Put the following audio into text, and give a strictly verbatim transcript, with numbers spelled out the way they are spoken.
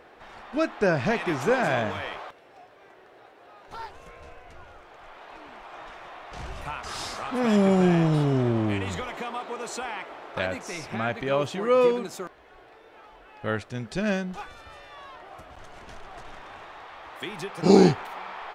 What the heck is that? Oh. And he's going to come up with a sack. That might be all she wrote. First and ten. Feeds it to the